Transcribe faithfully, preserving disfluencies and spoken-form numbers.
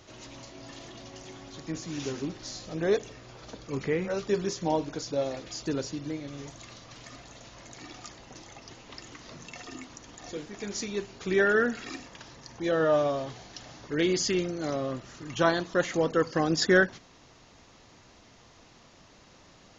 So you can see the roots under it. Okay. Relatively small because the it's still a seedling anyway. So if you can see it clear, we are uh, raising uh, giant freshwater prawns here.